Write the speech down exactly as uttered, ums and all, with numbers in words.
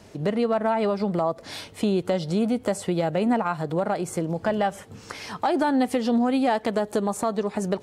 البر والراعي وجنبلاط في تجديد التسوية بين العهد والرئيس المكلف. أيضا في الجمهورية أكدت مصادر حزب